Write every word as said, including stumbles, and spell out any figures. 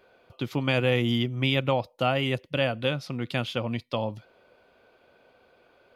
Du får med dig mer data i ett bräde som du kanske har nytta av